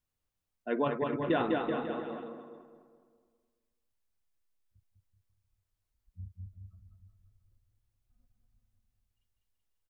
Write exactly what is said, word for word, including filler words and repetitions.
Hai qualche rimpianto?